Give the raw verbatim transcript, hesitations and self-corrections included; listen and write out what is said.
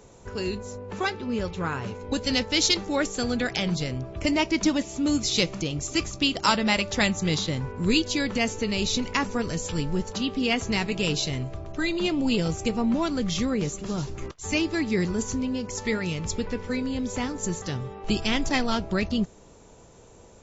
Includes front-wheel drive with an efficient four-cylinder engine connected to a smooth shifting six-speed automatic transmission. Reach your destination effortlessly with G P S navigation. Premium wheels give a more luxurious look. Savor your listening experience with the premium sound system. The anti-lock braking